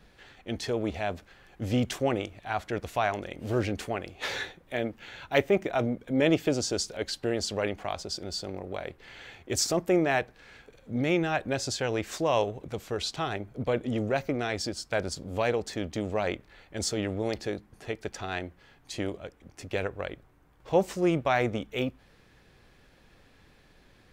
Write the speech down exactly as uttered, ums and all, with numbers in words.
until we have V twenty after the file name, version twenty. And I think um, many physicists experience the writing process in a similar way. It's something that may not necessarily flow the first time, but you recognize it's, that it's vital to do right, and so you're willing to take the time to, uh, to get it right. Hopefully by the eighth